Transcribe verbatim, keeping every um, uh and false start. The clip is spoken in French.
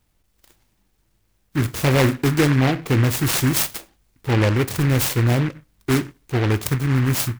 Il travaille également comme assessiste pour la loterie nationale et pour les crédits municipaux.